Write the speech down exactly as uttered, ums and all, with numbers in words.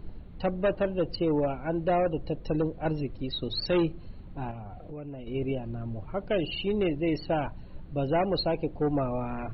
tabbatar da cewa an dawo da tattalin arziki sosai a wannan area namu. Hakan shine zai sa ba za mu sake komawa